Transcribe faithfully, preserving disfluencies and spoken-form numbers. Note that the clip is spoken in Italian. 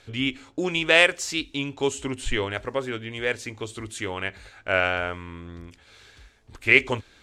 di universi in costruzione. A proposito di universi in costruzione, ehm, che con-